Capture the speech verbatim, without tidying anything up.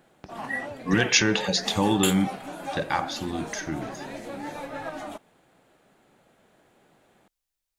Richard has told him the absolute truth.